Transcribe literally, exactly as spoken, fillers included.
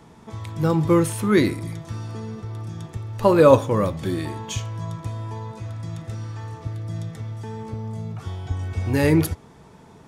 Number three. Paleochora Beach. Named